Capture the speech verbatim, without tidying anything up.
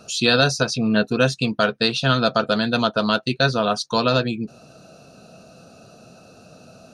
associades a assignatures que imparteixen al Departament de Matemàtiques a l'Escola de Vincodina.